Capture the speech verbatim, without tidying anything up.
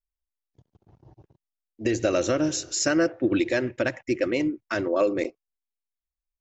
Des d'aleshores s'ha anat publicant pràcticament anualment.